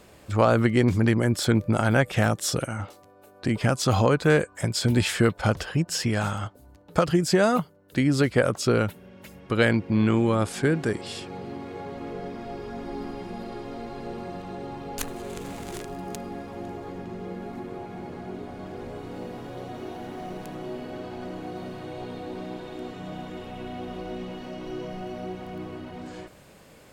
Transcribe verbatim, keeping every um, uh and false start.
Das Ritual beginnt mit dem Entzünden einer Kerze. Die Kerze heute entzünde ich für Patricia. Patricia, diese Kerze brennt nur für dich.